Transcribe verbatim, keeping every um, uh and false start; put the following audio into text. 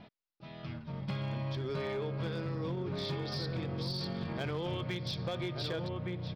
To the open road she skips, an old beach buggy chucks.